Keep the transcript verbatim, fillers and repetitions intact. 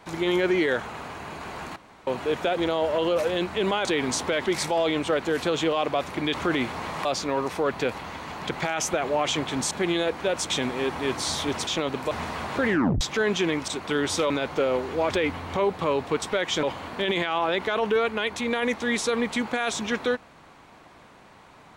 beginning of the year. If that, you know, a little, in, in my state inspect, speaks volumes right there. It tells you a lot about the condition. Pretty us in order for it to to pass that Washington's opinion. That that's it, it's it's of the pretty stringent and sit through, so that the State Popo puts inspection. Anyhow, I think that'll do it. nineteen ninety-three seventy-two passenger thirty.